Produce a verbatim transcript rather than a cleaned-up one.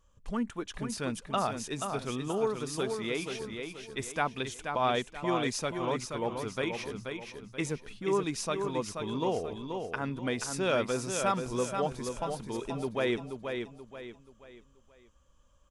The point which concerns us is that a law of association, established by purely psychological observation, is a purely psychological law and may serve as a sample of what is possible in the way of